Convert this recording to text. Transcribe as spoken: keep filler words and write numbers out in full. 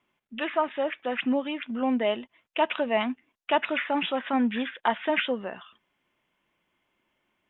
deux cent seize place Maurice Blondel, quatre-vingts, quatre cent soixante-dix à Saint-Sauveur